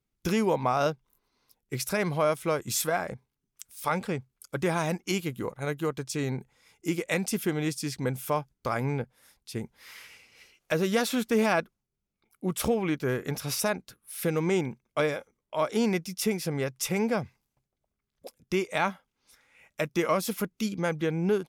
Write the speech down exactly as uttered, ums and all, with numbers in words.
driver meget ekstrem højrefløj i Sverige, Frankrig, og det har han ikke gjort. Han har gjort det til en ikke antifeministisk, men for drengende ting. Altså, jeg synes, det her er et utroligt uh, interessant fænomen, og, jeg, og en af de ting, som jeg tænker, det er, at det også fordi, man bliver nødt